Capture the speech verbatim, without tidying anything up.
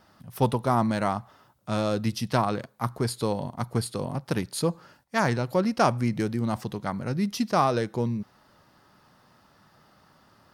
fotocamera uh, digitale a questo, a questo attrezzo e hai la qualità video di una fotocamera digitale con